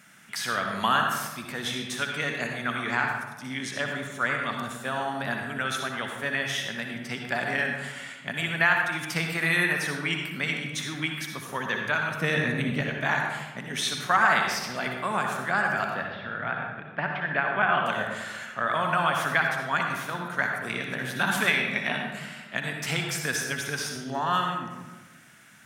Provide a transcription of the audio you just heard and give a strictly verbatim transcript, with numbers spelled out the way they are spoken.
weeks or a month because you took it and, you know, you have to use every frame on the film and who knows when you'll finish, and then you take that in. And even after you've taken it in, it's a week, maybe two weeks before they're done with it, and then you get it back, and you're surprised. You're like, oh, I forgot about this, or uh, that turned out well, or, or oh no, I forgot to wind the film correctly, and there's nothing. And, and it takes this, there's this long